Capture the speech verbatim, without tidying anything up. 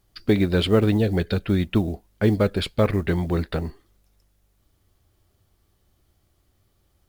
Ikuspegi desberdinak metatu ditugu, hainbat esparruren bueltan.